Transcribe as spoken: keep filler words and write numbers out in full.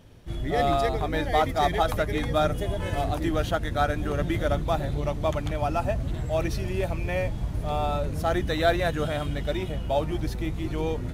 हमें इस बात का आभास था कि इस बार अतिवर्षा के कारण जो रबी का रकबा है वो रकबा बढ़ने वाला है और इसीलिए हमने आ, सारी तैयारियां जो है हमने करी है। बावजूद इसके कि जो